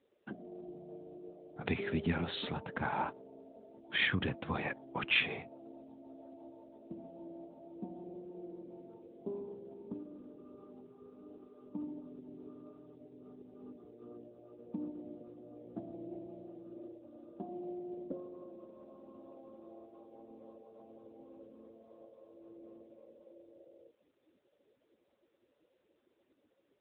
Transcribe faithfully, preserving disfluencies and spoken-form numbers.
abych viděl, sladká, všude tvoje oči.